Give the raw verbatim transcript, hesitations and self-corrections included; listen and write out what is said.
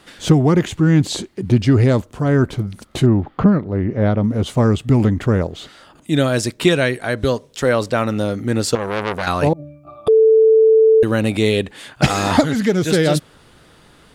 So what experience did you have prior to to currently, Adam, as far as building trails? You know, as a kid, I, I built trails down in the Minnesota River Valley. Oh. Renegade. Uh, I was going to say... Just,